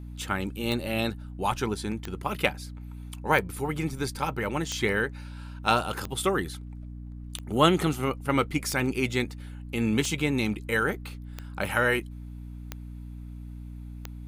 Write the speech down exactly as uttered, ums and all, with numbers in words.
chime in and watch or listen to the podcast. All right, before we get into this topic, I want to share uh, a couple stories. One comes from, from a peak signing agent in Michigan named Eric. I hired